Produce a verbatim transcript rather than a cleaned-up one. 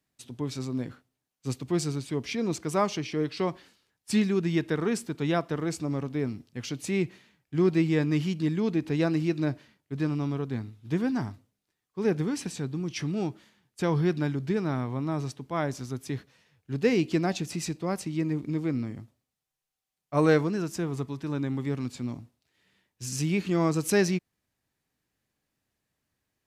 заступився за них. Заступився за цю общину, сказавши, що якщо ці люди є терористи, то я терорист номер один. Якщо ці люди є негідні люди, то я негідна людина номер один. Дивина. Коли я дивився, я думаю, чому ця огидна людина, вона заступається за цих людей, які наче в цій ситуації є невинною. Але вони за це заплатили неймовірну ціну. З їхнього, за це з їх